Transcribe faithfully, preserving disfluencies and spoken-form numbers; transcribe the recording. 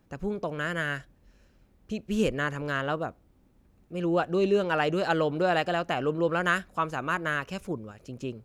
แต่พุ่งตรงนะนาพี่พี่เห็นนาทำงานแล้วแบบไม่รู้อะด้วยเรื่องอะไรด้วยอารมณ์ด้วยอะไรก็แล้วแต่รวมๆแล้วนะความสามารถนาแค่ฝุ่นว่ะจริง